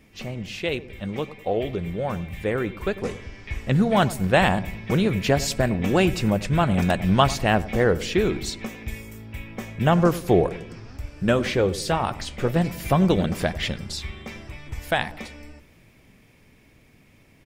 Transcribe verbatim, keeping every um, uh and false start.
change shape and look old and worn very quickly. And who wants that when you have just spent way too much money on that must-have pair of shoes? Number four. No-show socks prevent fungal infections. Fact.